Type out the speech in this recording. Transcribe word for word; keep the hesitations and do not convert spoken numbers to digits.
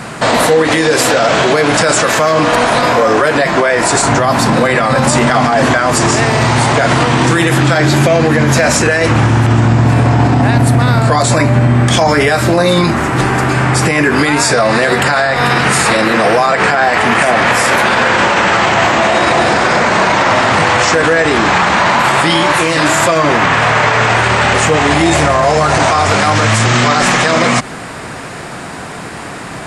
Before we do this, uh, the way we test our foam, or the redneck way, is just to drop some weight on it and see how high it bounces. So we've got three different types of foam we're going to test today. Crosslink polyethylene, standard mini cell in every kayak and in a lot of kayaking helmets. Shred Ready V N foam. That's what we use in our, all our composite helmets and plastic helmets.